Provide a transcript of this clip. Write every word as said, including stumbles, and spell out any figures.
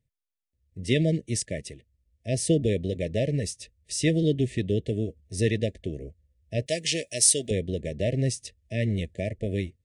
Демон-искатель. Особая благодарность Всеволоду Федотову за редактуру, а также особая благодарность Анне Карповой